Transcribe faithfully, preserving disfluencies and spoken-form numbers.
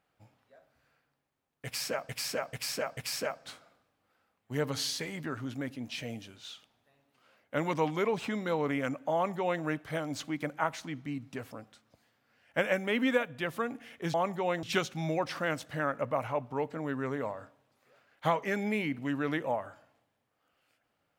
Accept, accept, accept, accept. We have a Savior who's making changes. And with a little humility and ongoing repentance, we can actually be different. And, and maybe that different is ongoing, just more transparent about how broken we really are, how in need we really are.